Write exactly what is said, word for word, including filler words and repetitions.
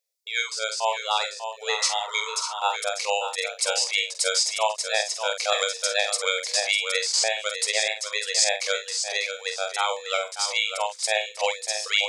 Users online which are root and according to speed to stop let the current network speed is seventy-eight milliseconds big with a download speed of ten point three